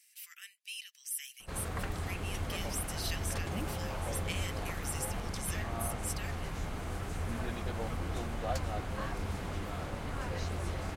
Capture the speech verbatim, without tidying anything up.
For unbeatable savings, premium gifts to show-stopping flowers and irresistible desserts. Start with.